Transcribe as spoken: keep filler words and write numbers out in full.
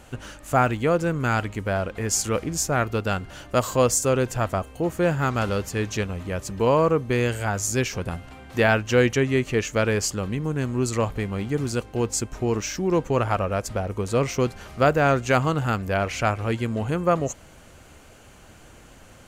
فریاد مرگ بر اسرائیل سر دادند و خواستار توقف حملات جنایتبار به غزه شدند. در جای جای کشور اسلامیمون امروز راهپیمایی روز قدس پرشور و پرحرارت برگزار شد و در جهان هم در شهرهای مهم و مختلف